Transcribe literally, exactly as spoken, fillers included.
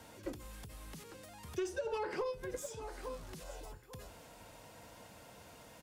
There's no more coins!